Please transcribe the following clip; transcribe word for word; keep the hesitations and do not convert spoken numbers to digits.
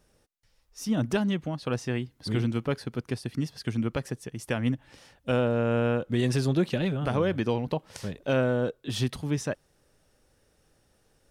Si, un dernier point sur la série, parce oui. que je ne veux pas que ce podcast se finisse, parce que je ne veux pas que cette série se termine. Euh... Mais il y a une saison deux qui arrive. Hein, bah ouais, mais dans longtemps. Ouais. Euh, j'ai trouvé ça